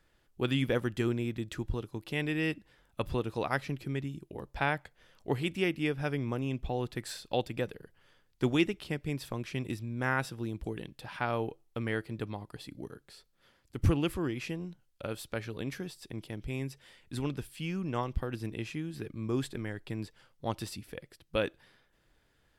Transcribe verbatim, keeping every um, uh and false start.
Whether you've ever donated to a political candidate, a political action committee, or PAC, or hate the idea of having money in politics altogether, the way that campaigns function is massively important to how American democracy works. The proliferation of special interests and campaigns is one of the few nonpartisan issues that most Americans want to see fixed. But